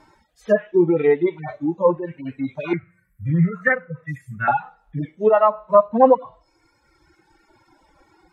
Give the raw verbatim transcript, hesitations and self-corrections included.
set to be ready by twenty twenty-five ଦୁଇ ହଜାର ପଚିଶ ସୁଦ୍ଧା ତ୍ରିପୁରାର ପ୍ରଥମ